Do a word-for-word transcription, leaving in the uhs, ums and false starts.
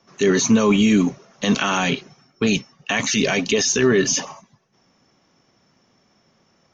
There is no you and I. Wait, actually I guess there is.